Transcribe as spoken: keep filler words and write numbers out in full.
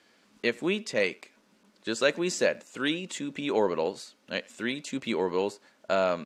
if we take, just like we said, three two p orbitals, right? Three two p orbitals, um,